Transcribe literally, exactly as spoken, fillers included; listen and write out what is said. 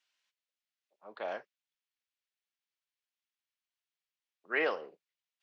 Okay. Really?